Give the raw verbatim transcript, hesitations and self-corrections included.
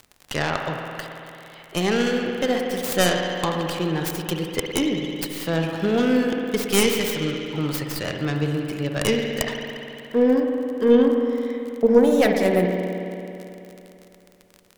Och en berättelse av en kvinna sticker lite ut, för hon beskriver sig som homosexuell men vill inte leva ut det. Mm, mm. Och hon är egentligen en